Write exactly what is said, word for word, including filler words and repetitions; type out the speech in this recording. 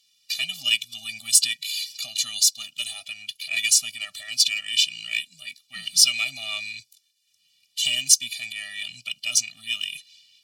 kind of like the linguistic cultural split that happened, I guess, like in our parents' generation, right? Like, where, mm-hmm. so my mom can speak Hungarian, but doesn't really.